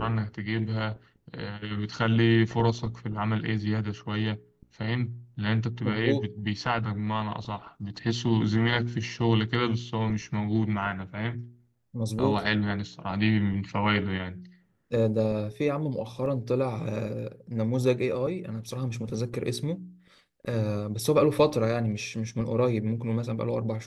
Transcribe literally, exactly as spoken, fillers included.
إنك تجيبها. آه، بتخلي فرصك في العمل إيه زيادة شوية. فاهم؟ لأن أنت بتبقى إيه مظبوط. بت- بيساعدك بمعنى أصح، بتحسه زميلك في الشغل كده بس هو مش موجود معانا. فاهم؟ فهو مظبوط. حلو يعني الصراحة، دي من فوائده يعني. آه، ده في يا عم مؤخرا طلع آه، نموذج اي اي، انا بصراحة مش متذكر اسمه. آه، بس هو بقاله فترة يعني، مش مش من قريب، ممكن مثلا بقاله اربع